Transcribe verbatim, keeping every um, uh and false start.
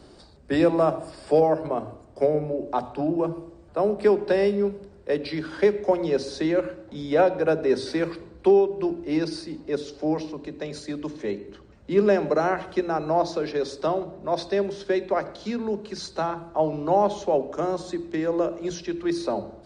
pela forma como atua. Então, o que eu tenho é de reconhecer e agradecer todo esse esforço que tem sido feito. E lembrar que na nossa gestão nós temos feito aquilo que está ao nosso alcance pela instituição.